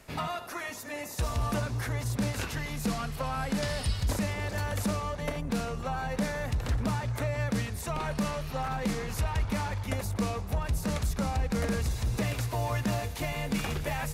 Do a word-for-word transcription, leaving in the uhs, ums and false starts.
A Christmas song, the Christmas tree's on fire, Santa's holding the lighter, my parents are both liars, I got gifts but one subscribers, thanks for the candy, fast